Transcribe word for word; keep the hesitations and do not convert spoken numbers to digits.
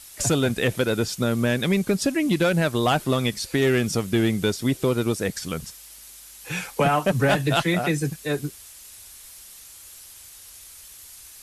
Excellent effort at a snowman. I mean, considering you don't have lifelong experience of doing this, we thought it was excellent. Well, Brad, the truth is that... Uh,